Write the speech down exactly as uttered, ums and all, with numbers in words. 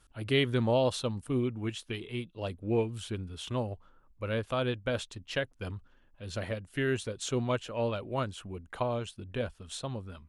I gave them all some food, which they ate like wolves in the snow, but I thought it best to check them, as I had fears that so much all at once would cause the death of some of them.